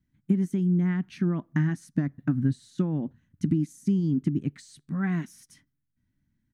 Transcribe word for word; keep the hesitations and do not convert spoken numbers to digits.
It is a natural aspect of the soul to be seen, to be expressed.